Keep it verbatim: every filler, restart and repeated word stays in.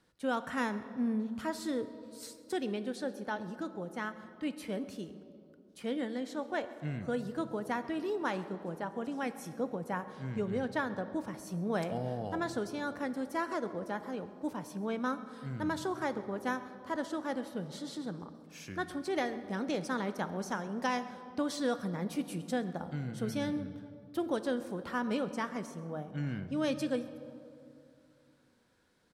就要看，嗯，它是这里面就涉及到一个国家对全体全人类社会和一个国家对另外一个国家或另外几个国家有没有这样的不法行为。嗯嗯、那么首先要看，就加害的国家它有不法行为吗？嗯、那么受害的国家它的受害的损失是什么？是。那从这两两点上来讲，我想应该都是很难去举证的。嗯、首先，嗯、中国政府它没有加害行为，嗯，因为这个。